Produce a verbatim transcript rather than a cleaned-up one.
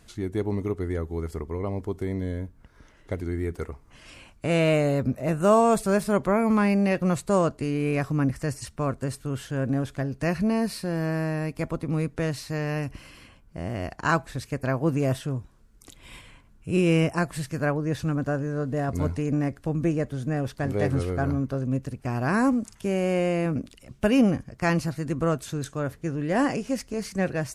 Γιατί από μικρό παιδί ακούω δεύτερο πρόγραμμα, οπότε είναι κάτι το ιδιαίτερο. Ε, εδώ στο δεύτερο πρόγραμμα είναι γνωστό ότι έχουμε ανοιχτές τις πόρτες στους νέους καλλιτέχνες ε, και από ό,τι μου είπες ε, ε, άκουσες και τραγούδια σου ή άκουσες και τραγούδια σου να μεταδίδονται από ναι. την εκπομπή για τους νέους καλλιτέχνες βέβαια, που βέβαια. κάνουμε με τον Δημήτρη Καρά, και πριν κάνεις αυτή την πρώτη σου δισκογραφική δουλειά είχες και συνεργαστεί